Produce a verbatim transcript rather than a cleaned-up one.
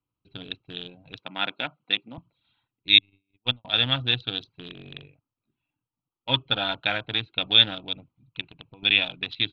este, este- esta marca, Tecno. Y bueno, además de eso, este, otra característica buena, bueno, que, que te podría decir